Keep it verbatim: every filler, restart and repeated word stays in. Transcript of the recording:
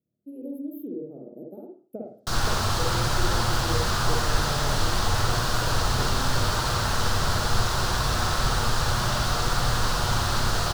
I roznosiły chorobę, tak? Tak.